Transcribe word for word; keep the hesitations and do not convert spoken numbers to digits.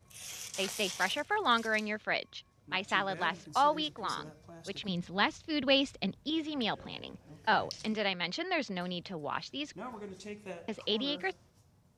They stay fresher for longer in your fridge. My salad lasts all week long, which means less food waste and easy meal planning. Oh, and did I mention there's no need to wash these? No, we're going to take that. Because eighty acres